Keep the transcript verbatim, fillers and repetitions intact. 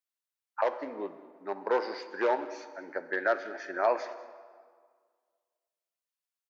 Ha obtingut nombrosos triomfs en campionats nacionals